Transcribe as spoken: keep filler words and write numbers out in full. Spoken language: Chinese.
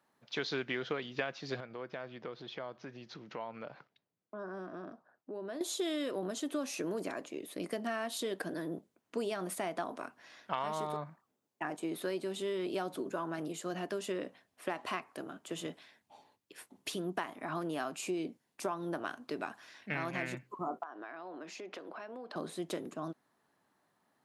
就是比如说宜家其实很多家具都是需要自己组装的。嗯嗯嗯，我们是我们是做实木家具，所以跟它是可能不一样的赛道吧。它是做家具，所以就是要组装嘛。你说它都是 flat pack 的嘛，就是平板，然后你要去装的嘛，对吧？然后它是复合板嘛，然后我们是整块木头是整装的。